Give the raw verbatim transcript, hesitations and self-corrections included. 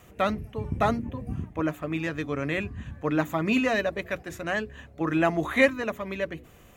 tanto, tanto por las familias de Coronel, por la familia de la pesca artesanal, por la mujer de la familia pesquera.